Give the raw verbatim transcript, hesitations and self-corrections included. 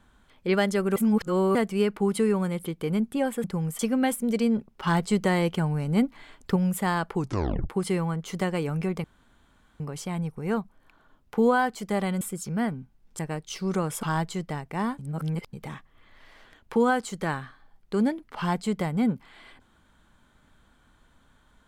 일반적으로 놓다 뒤에 보조 용언을 쓸 때는 띄어서 동사. 지금 말씀드린 봐주다의 경우에는 동사 보도, 보조 용언 주다가 연결된 것이 아니고요. 보아주다라는 쓰지만 자가 줄어서 봐주다가 넣습니다. 보아주다 또는 봐주다는